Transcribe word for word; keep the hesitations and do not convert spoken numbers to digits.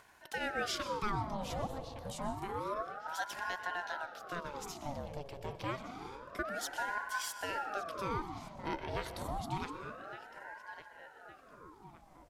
Bonjour, bonjour. Vous êtes catalogue à l'hôpital Aristide Le Dantec à Dakar. Comment est-ce que le docteur euh, l'arthrose de la...